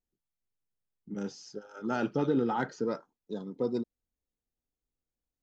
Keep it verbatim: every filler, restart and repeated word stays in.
بس آه، لا البادل العكس بقى، يعني البادل